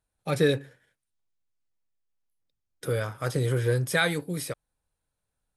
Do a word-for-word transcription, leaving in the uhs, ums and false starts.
而且对啊，而且你说人家喻户晓。